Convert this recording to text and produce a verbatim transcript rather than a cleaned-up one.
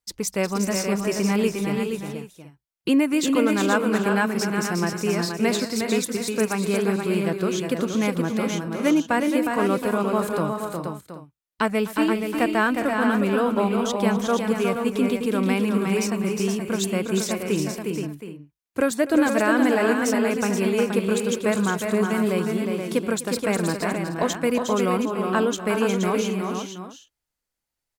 πιστεύοντας σε αυτή την αλήθεια. Είναι δύσκολο είναι να λάβουμε την άφεση της αμαρτίας μέσω της πίστης στο Ευαγγέλιο του Ύδατος και του Πνεύματος, δεν υπάρχει ευκολότερο από αυτό. Αδελφοί, κατά άνθρωπον ομιλώ όμως και ανθρώπου διαθήκην και κυρωμένη μου δις αθετή προσθέτει εις αυτήν. Προς δε τον Αβραάμ ελαλήθης αλλά επαγγελία και προς το σπέρμα αυτού δεν λέγει, και προς τα σπέρματα, ως περί πολλών, άλλος περί ενός.